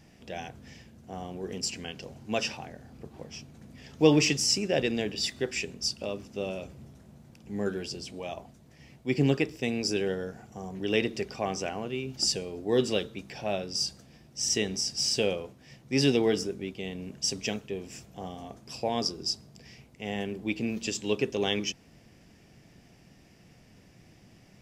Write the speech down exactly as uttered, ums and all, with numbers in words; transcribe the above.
that um, were instrumental, much higher proportion. Well, we should see that in their descriptions of the murders as well. We can look at things that are um, related to causality, so words like because, since, so. These are the words that begin subjunctive uh, clauses, and we can just look at the language